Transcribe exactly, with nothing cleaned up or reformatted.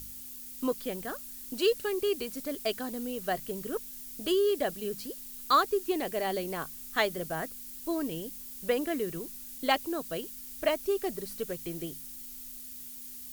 ముఖ్యంగా G twenty digital economy working group DEWG ఆతిథ్య నగరాలైన హైదరాబాద్, పుణె, బెంగళూరు, లక్నోపై ప్రత్యేక దృష్టి పెట్టింది.